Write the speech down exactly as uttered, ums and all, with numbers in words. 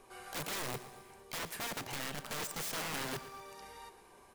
Again, and threw the pad across the sunroom.